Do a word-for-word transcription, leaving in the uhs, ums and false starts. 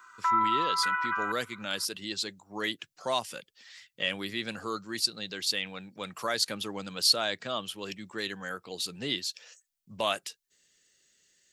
of who he is, and people recognize that he is a great prophet. And we've even heard recently they're saying when when Christ comes or when the Messiah comes, will he do greater miracles than these? But